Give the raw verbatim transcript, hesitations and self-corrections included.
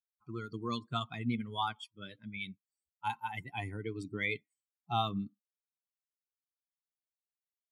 The World Cup, I didn't even watch, but I mean, I, I, I heard it was great. Um,